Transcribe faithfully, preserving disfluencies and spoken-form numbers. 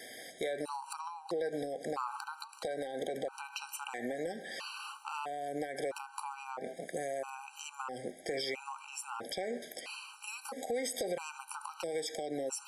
jednu nagradu, to je nagrada vremena, nagrada koja ima težinu i značaj, koji isto vreme, kako to već kod nas